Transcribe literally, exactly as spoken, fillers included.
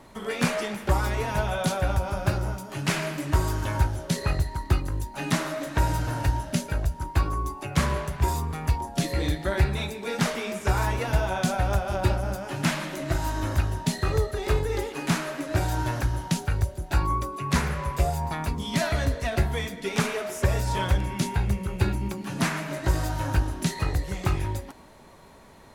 Raging fire. Keep me burning with desire. Ooh, baby. You're an everyday obsession.